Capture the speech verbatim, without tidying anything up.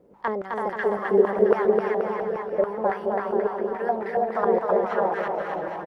อ่านหนังสือพิมพ์หรือยังยังยังยังยังไม่ไม่เรื่องทางการทำ